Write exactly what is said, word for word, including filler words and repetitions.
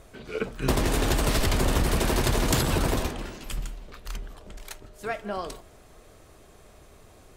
Threat null.